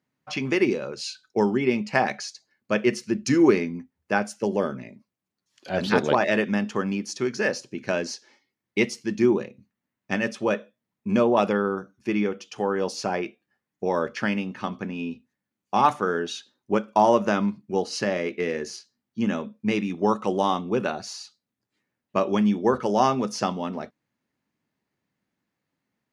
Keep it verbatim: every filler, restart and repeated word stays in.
watching videos or reading text, but it's the doing that's the learning. Absolutely. And that's why Edit Mentor needs to exist, because it's the doing. And it's what no other video tutorial site or training company offers. What all of them will say is, you know, maybe work along with us. But when you work along with someone like